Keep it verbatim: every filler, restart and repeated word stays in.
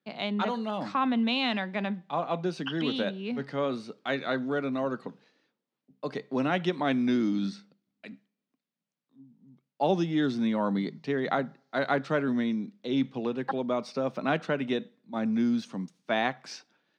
and I don't know. common man are going to I'll, I'll disagree be. with that because I, I read an article. Okay, when I get my news, I, all the years in the Army, Terry, I, I I try to remain apolitical about stuff, and I try to get my news from facts.